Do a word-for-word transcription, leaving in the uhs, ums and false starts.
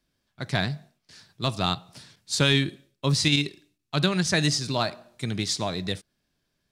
Okay, love that. So obviously, I don't want to say this is like going to be slightly different.